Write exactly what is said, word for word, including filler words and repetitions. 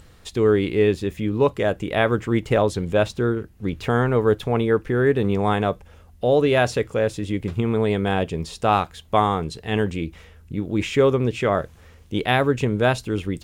story is if you look at the average retail's investor return over a twenty-year period and you line up all the asset classes you can humanly imagine, stocks, bonds, energy, you, we show them the chart. The average investor's return